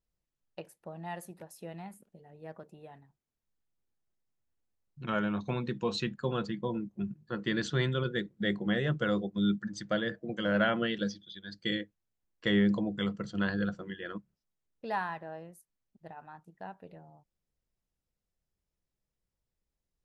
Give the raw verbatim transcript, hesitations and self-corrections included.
exponer situaciones de la vida cotidiana. Vale, no es como un tipo sitcom así con, con- o sea, tiene sus índoles de, de comedia, pero como el principal es como que la drama y las situaciones que, que viven como que los personajes de la familia, ¿no? Claro, es dramática, pero